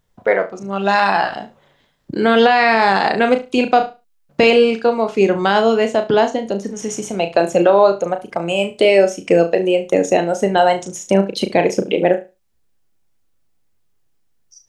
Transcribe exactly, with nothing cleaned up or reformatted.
pero pues no la, no la, no metí el papel como firmado de esa plaza, entonces no sé si se me canceló automáticamente o si quedó pendiente, o sea, no sé nada, entonces tengo que checar eso primero.